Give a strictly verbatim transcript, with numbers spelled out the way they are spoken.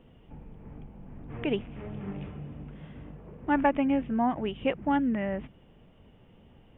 Goody. One bad thing is the moment we hit one, the